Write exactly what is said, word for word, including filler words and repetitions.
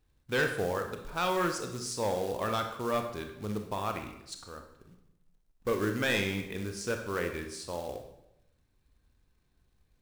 Therefore, the powers of the soul are not corrupted when the body is corrupted, but remain in the separated soul.